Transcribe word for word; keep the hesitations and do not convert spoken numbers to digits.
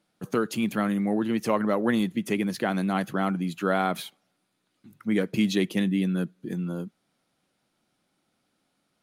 thirteenth round anymore. We're going to be talking about, we're going to be taking this guy in the ninth round of these drafts. We got P J Kennedy in the, in the